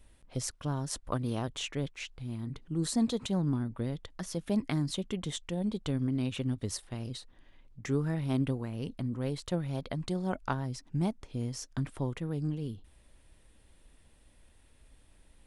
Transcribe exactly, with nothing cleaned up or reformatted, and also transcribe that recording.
His clasp on the outstretched hand loosened until Margaret, as if in answer to the stern determination of his face, drew her hand away and raised her head until her eyes met his unfalteringly.